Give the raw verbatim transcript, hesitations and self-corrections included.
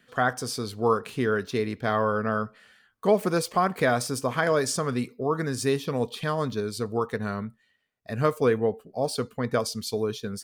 practices work here at J D Power. And our goal for this podcast is to highlight some of the organizational challenges of work at home. And hopefully we'll also point out some solutions.